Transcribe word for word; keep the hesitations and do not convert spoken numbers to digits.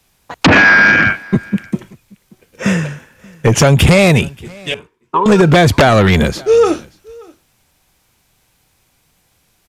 It's uncanny. Yep. Only the best ballerinas.